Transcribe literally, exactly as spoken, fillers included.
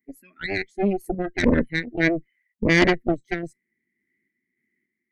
So I actually used to work at Manhattan. Meredith was just